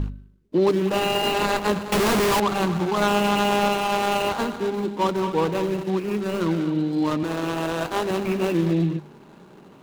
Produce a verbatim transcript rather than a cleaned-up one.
قل لا أتبع أهواءكم قد ضللت إذا وما أنا من المهتدين